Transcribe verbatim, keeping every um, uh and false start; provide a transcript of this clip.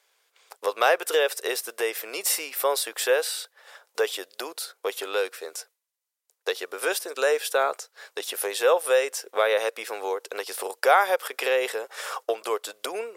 Wat mij betreft is de definitie van succes dat je doet wat je leuk vindt. Dat je bewust in het leven staat, dat je van jezelf weet waar je happy van wordt en dat je het voor elkaar hebt gekregen om door te doen